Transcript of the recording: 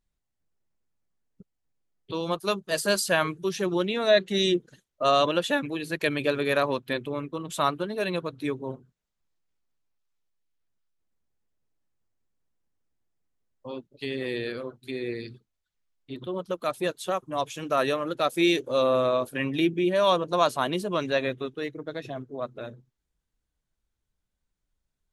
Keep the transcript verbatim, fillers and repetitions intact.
तो मतलब ऐसा शैम्पू से वो नहीं होगा कि अ, मतलब शैम्पू जैसे केमिकल वगैरह होते हैं तो उनको नुकसान तो नहीं करेंगे पत्तियों को? Okay okay. ये तो मतलब काफी अच्छा आपने ऑप्शन बता दिया, मतलब काफी फ्रेंडली भी है और मतलब आसानी से बन जाएगा, तो तो एक रुपए का शैम्पू आता है।